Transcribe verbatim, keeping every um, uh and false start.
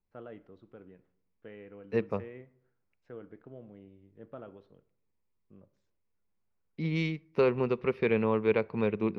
saladito súper bien, pero el Epa. dulce se vuelve como muy empalagoso. No. Y todo el mundo prefiere no volver a comer dulce.